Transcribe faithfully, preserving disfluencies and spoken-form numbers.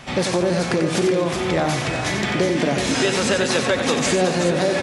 Es por eso que el frío ya entra. Empieza a hacer ese efecto. Empieza a hacer efecto.